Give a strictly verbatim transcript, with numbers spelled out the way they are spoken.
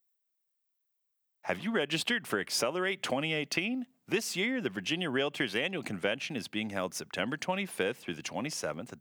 Have you registered for Accelerate twenty eighteen? This year, the Virginia Realtors Annual Convention is being held September twenty-fifth through the twenty-seventh at